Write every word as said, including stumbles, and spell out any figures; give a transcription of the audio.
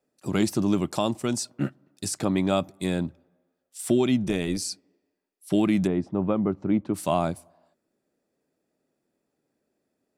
Race to Deliver conference is coming up in forty days, forty days, November three to five.